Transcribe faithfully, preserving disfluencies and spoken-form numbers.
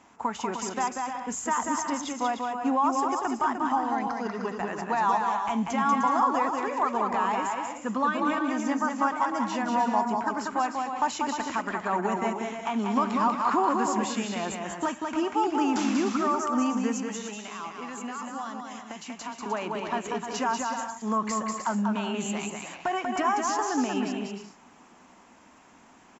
Of course, you expect the satin stitch foot. You also get the buttonhole included with that as well. And down below there, three more little guys. The blind hem, the zipper foot, and the general multi-purpose foot. Plus, you get the cover to go with it. And look how cool this machine is. Like, people leave, you girls leave this machine out. It is not one that you tuck away because it just looks amazing. But it does some amazing